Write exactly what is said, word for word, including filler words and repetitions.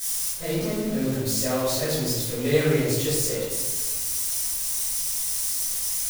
They don't know themselves, as Missus Valerian's just said.